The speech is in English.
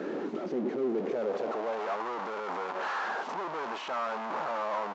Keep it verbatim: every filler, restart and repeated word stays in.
I think COVID kind of took away a little bit of the, a little bit of the shine uh, on